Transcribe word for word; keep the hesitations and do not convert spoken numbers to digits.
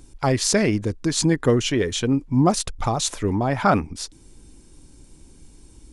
I say that this negotiation must pass through my hands.